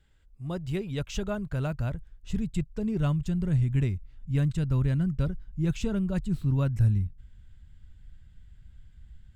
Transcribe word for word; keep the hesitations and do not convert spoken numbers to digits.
मध्ये यक्षगान कलाकार श्री चित्तनी रामचंद्र हेगडे यांच्या दौऱ्यानंतर यक्षरंगाची सुरुवात झाली.